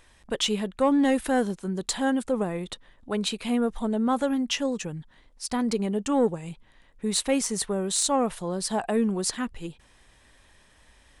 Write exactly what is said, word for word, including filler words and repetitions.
But she had gone no further than the turn of the road when she came upon a mother and children standing in a doorway, whose faces were as sorrowful as her own was happy.